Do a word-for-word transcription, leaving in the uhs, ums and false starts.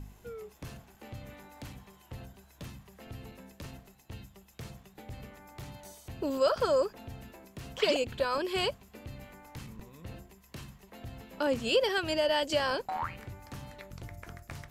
वो क्या एक क्राउन है? और ये रहा मेरा राजा।